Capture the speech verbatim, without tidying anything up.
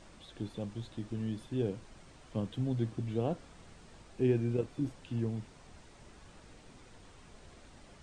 parce que c'est un peu ce qui est connu ici. euh, Enfin, tout le monde écoute du rap. Et il y a des artistes qui ont